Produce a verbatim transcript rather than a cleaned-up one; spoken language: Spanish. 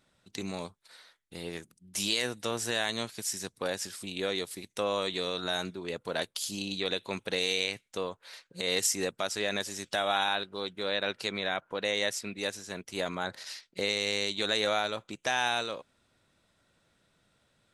últimos eh, diez, doce años que si se puede decir fui yo, yo fui todo, yo la anduve por aquí, yo le compré esto, eh, si de paso ella necesitaba algo, yo era el que miraba por ella, si un día se sentía mal, eh, yo la llevaba al hospital